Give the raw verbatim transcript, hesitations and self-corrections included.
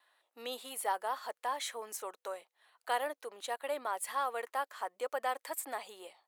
मी ही जागा हताश होऊन सोडतोय, कारण तुमच्याकडे माझा आवडता खाद्यपदार्थच नाहीये.